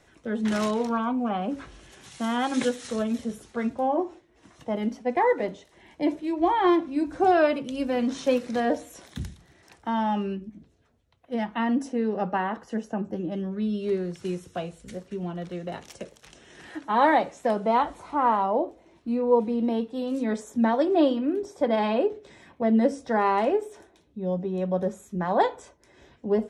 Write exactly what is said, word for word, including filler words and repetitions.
There's no wrong way. Then I'm just going to sprinkle that into the garbage. If you want, you could even shake this um, yeah, onto a box or something and reuse these spices if you want to do that too. All right, so that's how you will be making your smelly names today. When this dries, you'll be able to smell it with